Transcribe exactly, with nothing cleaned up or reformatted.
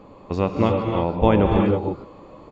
sorozatnak a bajnokok